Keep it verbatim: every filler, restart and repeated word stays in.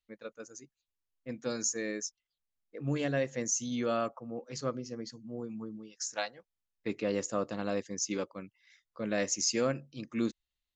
me tratas así. Entonces, eh, muy a la defensiva, como eso a mí se me hizo muy, muy, muy extraño de que haya estado tan a la defensiva con, con la decisión. Incluso